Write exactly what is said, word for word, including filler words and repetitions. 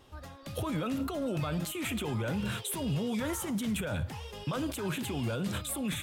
会员购物满七十九元送五元现金券，满九十九元送